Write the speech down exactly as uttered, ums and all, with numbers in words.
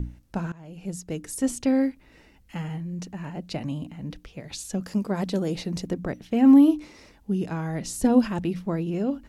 by his big sister and uh, Jenny and Pierce. So congratulations to the Britt family. We are so happy for you.